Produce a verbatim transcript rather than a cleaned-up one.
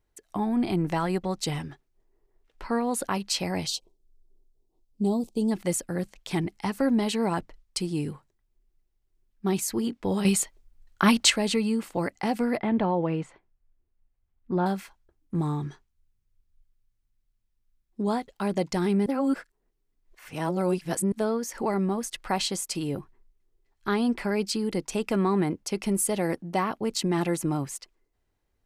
own invaluable gem. Pearls I cherish. No thing of this earth can ever measure up to you. My sweet boys, I treasure you forever and always. Love, Mom. What are the diamonds? Those who are most precious to you. I encourage you to take a moment to consider that which matters most.